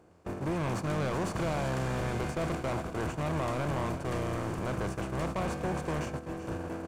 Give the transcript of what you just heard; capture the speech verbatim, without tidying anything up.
Brīnums nelielu uzkrājumu, bet sapratām, ka priekš normāla remonta nepieciešami vēl pāris tūkstoši.